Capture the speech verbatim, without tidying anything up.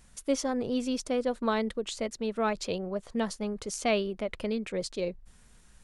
It's this uneasy state of mind which sets me writing with nothing to say that can interest you.